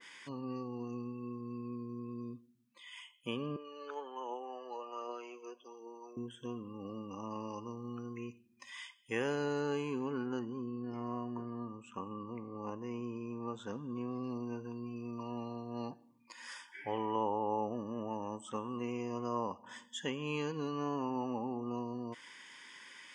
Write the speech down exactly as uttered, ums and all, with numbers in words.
يا أيها الذين آمنوا صلوا عليه وسلموا تسليما اللهم صل على سيدنا ومولانا